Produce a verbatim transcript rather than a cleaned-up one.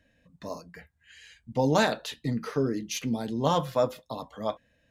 bug. Bolette encouraged my love of opera